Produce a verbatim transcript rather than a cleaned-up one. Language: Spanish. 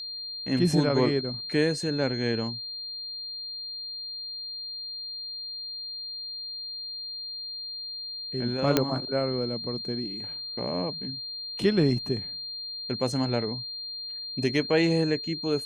¿Qué En es el fútbol, larguero? ¿qué es el larguero? El El lado palo más más... largo de la portería. Papi, ¿Qué le diste? el pase más largo. ¿De qué país es el equipo de